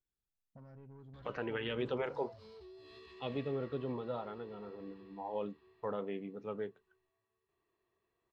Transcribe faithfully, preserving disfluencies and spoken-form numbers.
हमारी रोजमर्रा पता नहीं की भाई, अभी तो मेरे को अभी तो मेरे को जो मजा आ रहा है ना गाना सुनने में, माहौल थोड़ा वेवी मतलब एक